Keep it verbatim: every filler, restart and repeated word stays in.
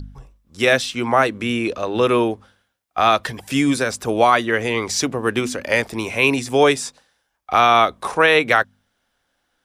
yes, you might be a little uh, confused as to why you're hearing super producer Anthony Haney's voice. Uh, Craig got